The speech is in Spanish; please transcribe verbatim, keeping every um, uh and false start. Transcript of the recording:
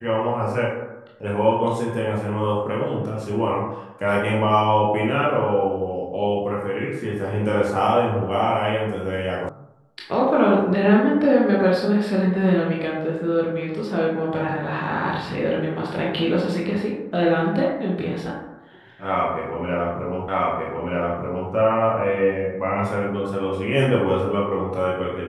¿Qué vamos a hacer? El juego consiste en hacernos dos preguntas y bueno, cada quien va a opinar o, o preferir si estás interesado en jugar ahí antes de ya. Oh, pero realmente me parece una excelente dinámica antes de dormir, tú sabes, como para relajarse y dormir más tranquilos. Así que sí, adelante, empieza. Ah, ok, pues mira, la pregunta, ah, ok, pues mira, la pregunta eh, van a ser entonces lo siguiente, puede ser la pregunta de cualquier